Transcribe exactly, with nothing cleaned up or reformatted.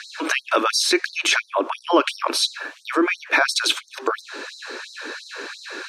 something of a sickly child by all accounts. He never made it past his fourth birthday.